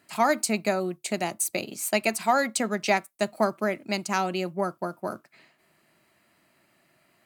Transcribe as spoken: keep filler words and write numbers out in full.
hard to go to that space. Like, it's hard to reject the corporate mentality of work, work, work.